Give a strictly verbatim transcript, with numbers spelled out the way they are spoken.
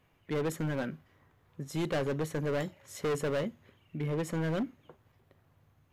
बेहाय बेसेबां जागोन जि दाजाब बेसेबां जाबाय से जाबाय बेहाय बेसेबां जागोन